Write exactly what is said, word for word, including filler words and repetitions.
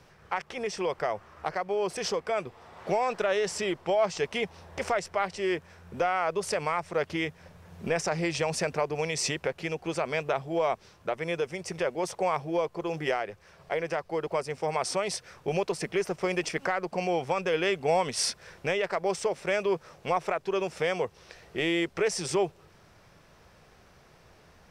aqui nesse local. Acabou se chocando contra esse poste aqui, que faz parte da, do semáforo aqui nessa região central do município, aqui no cruzamento da rua da Avenida vinte e cinco de agosto com a rua Corumbiária. Ainda de acordo com as informações, o motociclista foi identificado como Vanderlei Gomes, né, e acabou sofrendo uma fratura no fêmur e precisou